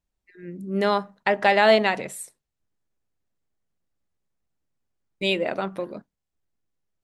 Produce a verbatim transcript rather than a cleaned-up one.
Mm, No, Alcalá de Henares. Ni idea tampoco.